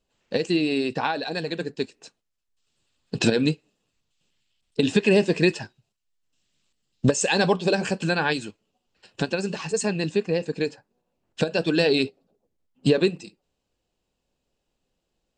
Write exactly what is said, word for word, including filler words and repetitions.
قالت لي تعالى انا اللي هجيب لك التيكت. انت فاهمني؟ الفكره هي فكرتها، بس انا برضو في الاخر خدت اللي انا عايزه. فانت لازم تحسسها ان الفكره هي فكرتها. فانت هتقول لها ايه؟ يا بنتي